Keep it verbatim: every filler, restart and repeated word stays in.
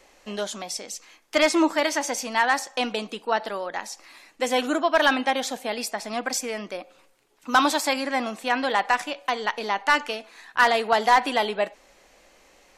en dos meses. Tres mujeres asesinadas en veinticuatro horas. Desde el Grupo Parlamentario Socialista, señor presidente, vamos a seguir denunciando el ataque, el ataque a la igualdad y la libertad.